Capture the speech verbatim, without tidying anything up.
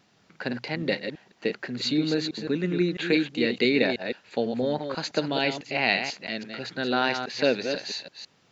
contended that consumers willingly trade their data for more customized ads and personalized services.